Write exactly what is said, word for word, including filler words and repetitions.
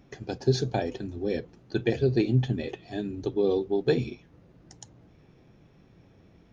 can participate in the web, the better the internet and the world will be.